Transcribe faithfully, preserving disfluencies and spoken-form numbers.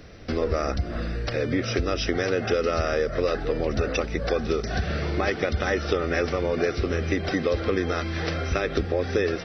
Mnoga bivših naših menadžera je podato možda čak i kod Majka Tysona, ne znamo gde su ne tipci dospeli na sajtu postoje